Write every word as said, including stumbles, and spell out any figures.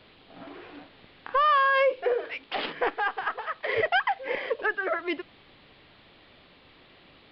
Hi! That didn't hurt me.